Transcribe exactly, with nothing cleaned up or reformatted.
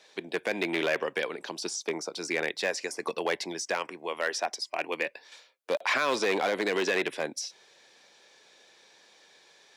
been defending New Labour a bit when it comes to things such as the N H S. Yes, they got the waiting list down. People were very satisfied with it. But housing, I don't think there is any defence.